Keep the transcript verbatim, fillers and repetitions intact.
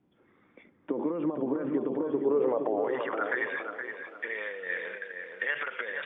Το κρούσμα που βρέθηκε, το πρώτο κρούσμα που είχε βρεθεί,